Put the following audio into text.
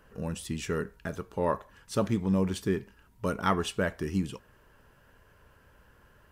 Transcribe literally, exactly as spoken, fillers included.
orange t-shirt at the park. Some people noticed it, but I respect it. He was